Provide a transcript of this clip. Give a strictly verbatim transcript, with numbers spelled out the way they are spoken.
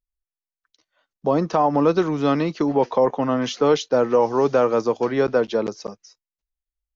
با این تعاملات روزانهای که او با کارکنانش داشت، در راهرو، در غذاخوری یا در جلسات